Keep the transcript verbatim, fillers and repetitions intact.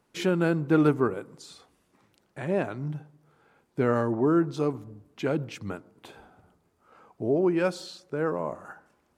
and deliverance, and there are words of judgment. Oh, yes, there are.